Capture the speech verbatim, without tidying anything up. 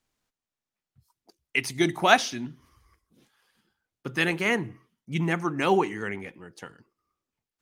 It's a good question. But then again, you never know what you're going to get in return.